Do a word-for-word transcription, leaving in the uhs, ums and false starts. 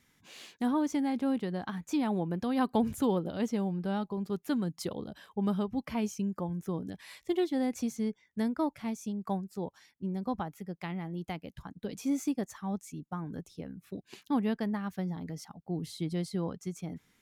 然后现在就会觉得啊，既然我们都要工作了，而且我们都要工作这么久了，我们何不开心工作呢？所以就觉得其实能够开心工作，你能够把这个感染力带给团队，其实是一个超级棒的天赋。那我觉得跟大家分享一个小故事，就是我之前